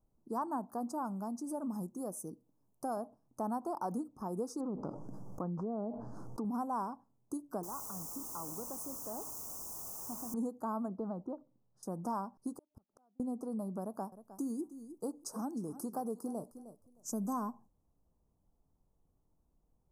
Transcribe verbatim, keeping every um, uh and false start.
या नाटकांच्या अंगांची जर माहिती असेल तर त्यांना ते अधिक फायदेशीर होतं. पण जर तुम्हाला ती कला आणखी अवगत असेल तर मी हे का म्हणते माहितीये, श्रद्धा ही काही फक्त अभिनेत्री नाही बरं का, ती एक छान लेखिका देखील आहे. श्रद्धा